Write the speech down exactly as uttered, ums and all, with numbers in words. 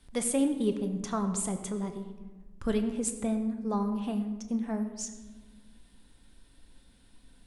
The same evening Tom said to Letty, putting his thin, long hand in hers,